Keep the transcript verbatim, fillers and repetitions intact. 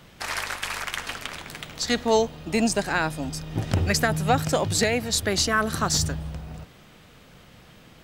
Schiphol, dinsdagavond. En ik sta te wachten op zeven speciale gasten.